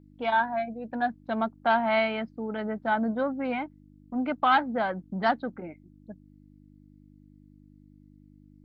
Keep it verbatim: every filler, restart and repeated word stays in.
क्या है जो इतना चमकता है, या सूरज या चांद जो भी है, उनके पास जा जा चुके हैं।